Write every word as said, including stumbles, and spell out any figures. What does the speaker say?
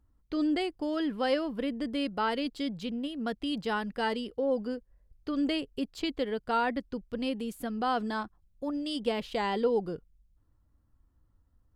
तुं'दे कोल वयोवृद्ध दे बारे च जिन्नी मती जानकारी होग, तुं'दे इच्छित रिकार्ड तुप्पने दी संभावना उन्नी गै शैल होग।